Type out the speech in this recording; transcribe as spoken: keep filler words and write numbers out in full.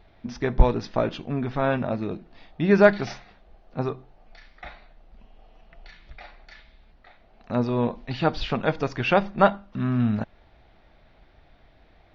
Skateboard ist falsch umgefallen. Also, wie gesagt, das, also, also, ich habe es schon öfters geschafft. Na, mh.